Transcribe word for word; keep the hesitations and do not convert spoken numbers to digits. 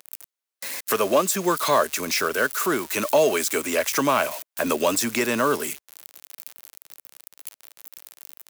For the ones who work hard to ensure their crew can always go the extra mile, and the ones who get in early